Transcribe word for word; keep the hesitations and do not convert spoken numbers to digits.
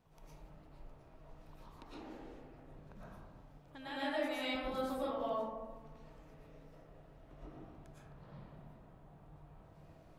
Another example is football.